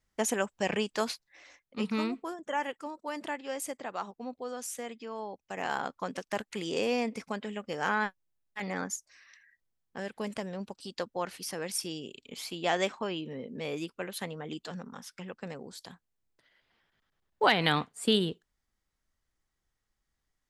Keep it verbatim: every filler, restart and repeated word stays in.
que hacen los perritos. Eh, ¿cómo Ujú. puedo entrar, cómo puedo entrar yo a ese trabajo? ¿Cómo puedo hacer yo para contactar clientes? ¿Cuánto es lo que ganas? A ver, cuéntame un poquito, porfis, a ver si, si ya dejo y me, me dedico a los animalitos nomás, que es lo que me gusta. Bueno, sí,